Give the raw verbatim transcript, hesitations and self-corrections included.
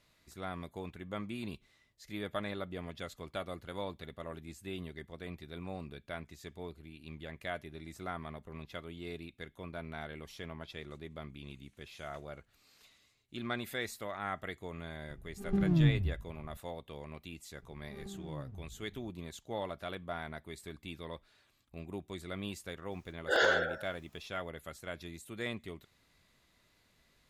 Islam contro i bambini. Scrive Panella, abbiamo già ascoltato altre volte le parole di sdegno che i potenti del mondo e tanti sepolcri imbiancati dell'Islam hanno pronunciato ieri per condannare lo sceno macello dei bambini di Peshawar. Il manifesto apre con eh, questa tragedia, con una foto notizia come sua consuetudine, scuola talebana, questo è il titolo. Un gruppo islamista irrompe nella scuola militare di Peshawar e fa strage di studenti, oltre